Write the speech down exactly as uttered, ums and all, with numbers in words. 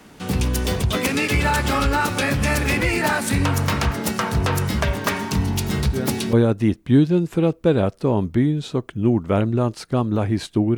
Porque mi vida yo la aprender vivir así. Var jag ditbjuden för att berätta om byns och Nordvärmlands gamla historia.